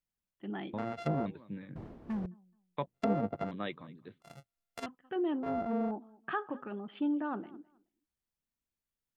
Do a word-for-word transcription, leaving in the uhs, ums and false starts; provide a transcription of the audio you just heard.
てない。あ、そうなんですね。うん。カップ麺とかもない感じですか？カップ麺も、あの、韓国の辛ラーメン